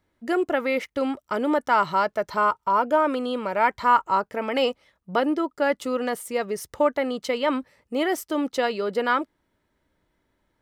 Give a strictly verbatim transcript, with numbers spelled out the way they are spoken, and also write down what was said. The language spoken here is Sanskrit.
दुर्गं प्रवेष्टुम् अनुमताः तथा आगामिनि मराठा आक्रमणे बन्दुकचूर्णस्य विस्फोटनिचयं निरस्तुं च योजनां कृतवन्तः।